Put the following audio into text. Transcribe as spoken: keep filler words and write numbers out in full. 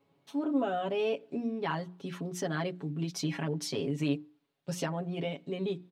Formare gli alti funzionari pubblici francesi, possiamo dire l'élite.